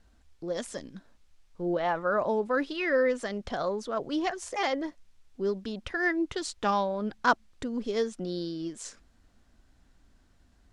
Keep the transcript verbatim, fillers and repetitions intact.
Listen, whoever overhears and tells what we have said will be turned to stone up to his knees."